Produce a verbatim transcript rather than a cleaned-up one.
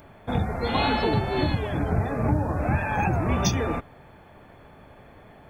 As we cheer